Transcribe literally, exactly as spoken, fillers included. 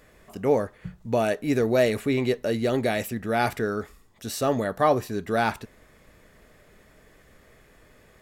the door. But either way, if we can get a young guy through draft or just somewhere, probably through the draft,